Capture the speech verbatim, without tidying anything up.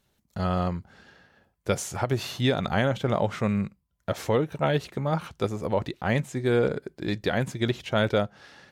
Ähm, das habe ich hier an einer Stelle auch schon erfolgreich gemacht. Das ist aber auch die einzige, die einzige Lichtschalter,